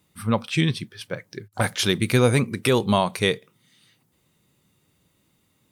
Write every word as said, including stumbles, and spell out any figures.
from an opportunity perspective, actually, because I think the gilt market